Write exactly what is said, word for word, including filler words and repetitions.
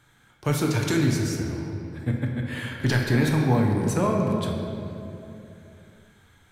벌써 작전이 있었어요. 그 작전에 성공하기 위해서 묻죠.